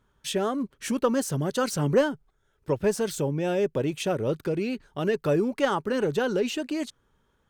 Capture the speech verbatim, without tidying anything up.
શ્યામ, શું તમે સમાચાર સાંભળ્યા? પ્રોફેસર સૌમ્યાએ પરીક્ષા રદ કરી અને કહ્યું કે આપણે રજા લઈ શકીએ છીએ!